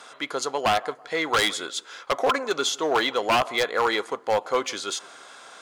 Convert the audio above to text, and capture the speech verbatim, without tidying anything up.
because of a lack of pay raises. According to the story, the Lafayette area football coaches